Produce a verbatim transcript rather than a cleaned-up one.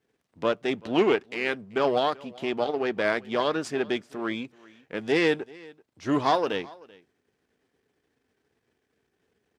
but they blew it, and Milwaukee came all the way back. Giannis hit a big three, and then Drew Holiday.